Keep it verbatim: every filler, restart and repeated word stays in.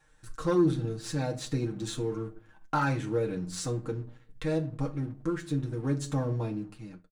With clothes in a sad state of disorder, eyes red and sunken, Tad Butler burst into the Red Star mining camp.